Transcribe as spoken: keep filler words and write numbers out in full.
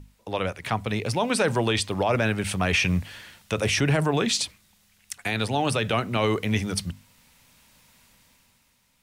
a lot about the company. As long as they've released the right amount of information that they should have released, and as long as they don't know anything that's